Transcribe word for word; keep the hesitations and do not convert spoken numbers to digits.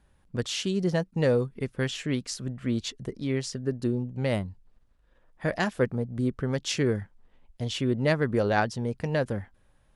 but she did not know if her shrieks would reach the ears of the doomed men. Her effort might be premature, and she would never be allowed to make another.